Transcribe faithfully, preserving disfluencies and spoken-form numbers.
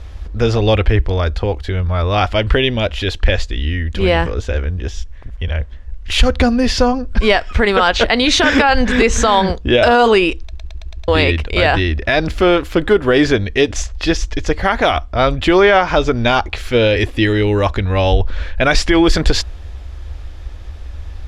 there's a lot of people I talk to in my life. I'm pretty much just pester you twenty-four seven, yeah. just, you know, shotgun this song. Yeah, pretty much. And you shotgunned this song yeah. early week. Did, yeah. I did. And for, for good reason. It's just, it's a cracker. Um, Julia has a knack for ethereal rock and roll, and I still listen to